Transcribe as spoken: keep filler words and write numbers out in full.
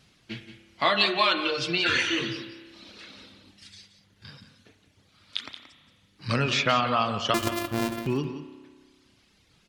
Hardly one knows me in truth. Manusyanam Sattu